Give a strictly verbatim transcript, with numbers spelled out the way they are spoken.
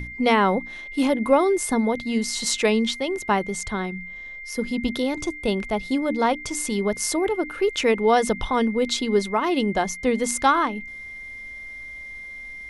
Now, he had grown somewhat used to strange things by this time, so he began to think that he would like to see what sort of a creature it was upon which he was riding thus through the sky.